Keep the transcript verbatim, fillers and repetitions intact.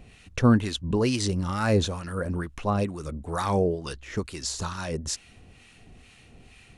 turned his blazing eyes on her, and replied with a growl that shook his sides.